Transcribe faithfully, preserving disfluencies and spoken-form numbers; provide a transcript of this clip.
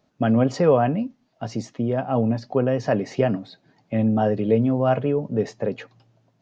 Manuel Seoane asistía a una escuela de salesianos en el madrileño barrio de Estrecho.